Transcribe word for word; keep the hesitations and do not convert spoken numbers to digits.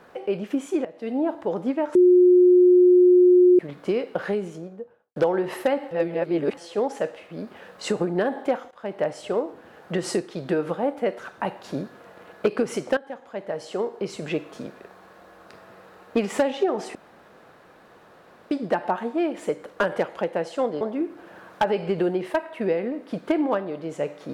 est difficile à tenir pour diverses difficultés résident dans le fait que l'évaluation s'appuie sur une interprétation de ce qui devrait être acquis et que cette interprétation est subjective. Il s'agit ensuite d'apparier cette interprétation des rendus avec des données factuelles qui témoignent des acquis